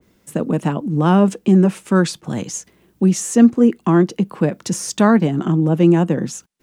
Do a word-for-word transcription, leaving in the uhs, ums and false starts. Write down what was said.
that without love in the first place, we simply aren't equipped to start in on loving others.